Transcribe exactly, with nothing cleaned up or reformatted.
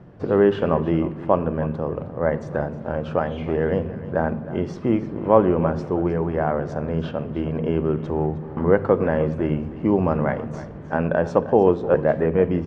Consideration of the fundamental rights that are enshrined therein, that it speaks volume as to where we are as a nation, being able to recognize the human rights. And I suppose uh, that there may be